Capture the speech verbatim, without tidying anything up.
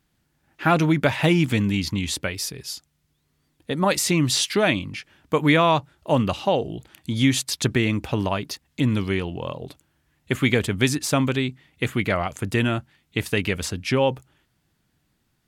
How do we behave in these new spaces? It might seem strange, but we are, on the whole, used to being polite in the real world. If we go to visit somebody, if we go out for dinner, if they give us a job,